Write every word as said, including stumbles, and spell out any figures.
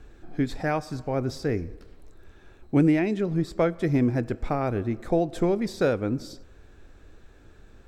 whose house is by the sea. When the angel who spoke to him had departed, he called two of his servants